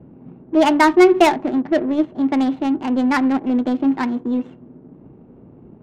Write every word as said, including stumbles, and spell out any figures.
The endorsement failed to include risk information and did not note limitations on its use.